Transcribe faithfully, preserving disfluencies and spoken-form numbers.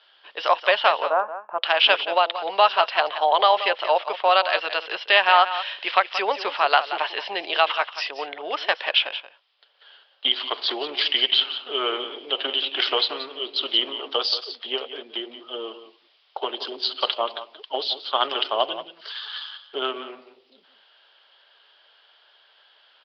Ist auch besser, oder? Parteichef Robert Grumbach hat Herrn Hornauf jetzt aufgefordert, also das ist der Herr, die Fraktion zu verlassen. Was ist denn in Ihrer Fraktion los, Herr Peschel? Die Fraktion steht äh, natürlich geschlossen äh, zu dem, was wir in dem äh, Koalitionsvertrag ausverhandelt haben. Ähm,